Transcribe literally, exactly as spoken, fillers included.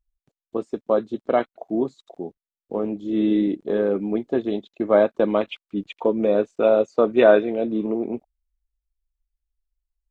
você pode ir para Cusco, onde é, muita gente que vai até Machu Picchu começa a sua viagem ali no,